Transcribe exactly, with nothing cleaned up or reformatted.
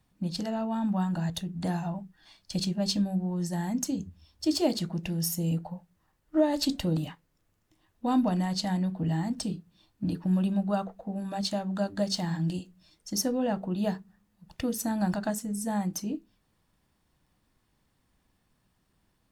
ne kiraba Wambwa ng'atudde awo kye kiva kimubuuza nti kiki ekikutuuseeko, lwaki tolya? Wambwa n'akyanukula nti ndi ku mulimu gwa kukuuma kya bugagga kyange, sisobola kulya okutuusa nga nkakasizza nti